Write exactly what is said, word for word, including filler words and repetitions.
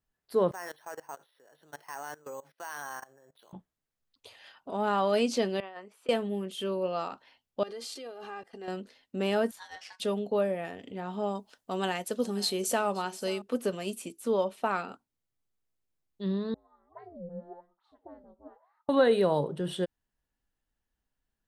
做饭就超级好吃的，什么台湾卤肉饭啊那种。哇，我一整个人羡慕住了。我的室友的话，可能没有几个是中国人，然后我们来自不同学校嘛，所以不怎么一起做饭。嗯，会不会有就是